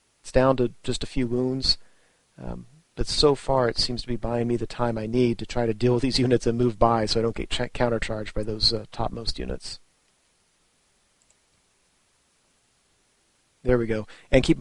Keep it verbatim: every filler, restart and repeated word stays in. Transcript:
It's down to just a few wounds. Um, but so far it seems to be buying me the time I need to try to deal with these units and move by so I don't get ch- countercharged by those uh, topmost units. There we go. And keep